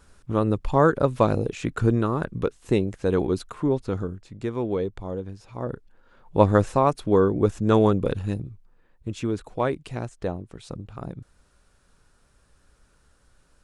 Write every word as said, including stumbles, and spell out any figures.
But on the part of Violet, she could not but think that it was cruel to her to give away part of his heart, while her thoughts were with no one but him, and she was quite cast down for some time.